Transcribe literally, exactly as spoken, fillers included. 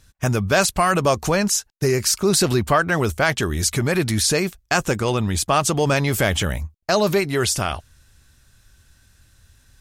And the best part about Quince, they exclusively partner with factories committed to safe, ethical, and responsible manufacturing. Elevate your style